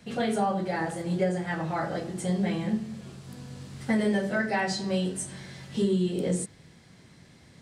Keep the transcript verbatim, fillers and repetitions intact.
He plays all the guys, and he doesn't have a heart like the Tin Man. And then the third guy she meets, he is